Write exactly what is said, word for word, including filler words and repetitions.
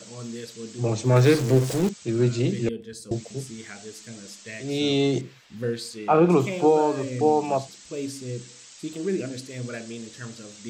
on this. We'll do bon, je mangeais beaucoup, il veut dire just so beaucoup. We can see how this kind of stacks Et versus avec le porc, le porc m'a place it, so you can really understand what I mean in terms of